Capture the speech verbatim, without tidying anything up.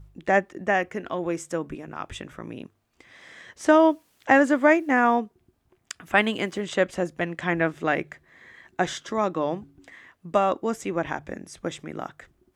that that can always still be an option for me. So as of right now, finding internships has been kind of like a struggle, but we'll see what happens. Wish me luck.